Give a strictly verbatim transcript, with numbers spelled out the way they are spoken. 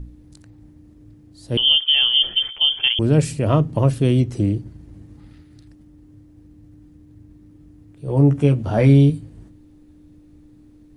सही गुज़श्त यहाँ पहुँच गई थी कि उनके भाई